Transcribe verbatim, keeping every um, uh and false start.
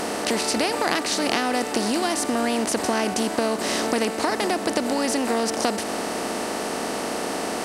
Today we're actually out at the U S Marine Supply Depot, where they partnered up with the Boys and Girls Club